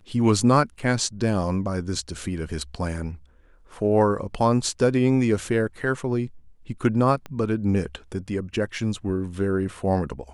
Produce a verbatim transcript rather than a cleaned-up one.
He was not cast down by this defeat of his plan, for, upon studying the affair carefully, he could not but admit that the objections were very formidable.